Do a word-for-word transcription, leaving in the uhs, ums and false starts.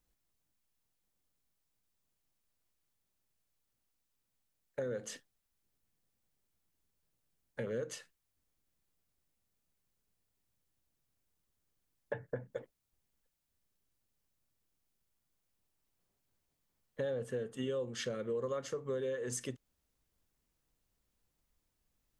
Evet. Evet. Evet, evet, iyi olmuş abi. Oralar çok böyle eski